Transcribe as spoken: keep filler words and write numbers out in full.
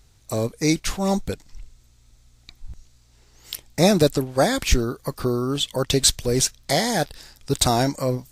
of a trumpet, and that the rapture occurs or takes place at the time of